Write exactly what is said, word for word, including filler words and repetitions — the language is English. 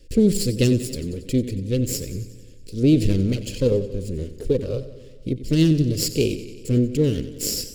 Proofs against him were too convincing to leave him much hope of an acquittal. He planned an escape from durance.